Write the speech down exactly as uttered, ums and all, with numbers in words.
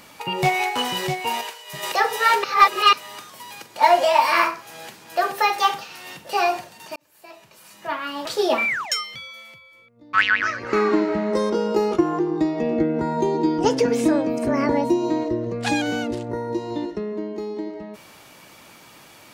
Don't forget, oh yeah, don't forget to, to subscribe here. Little sunflowers.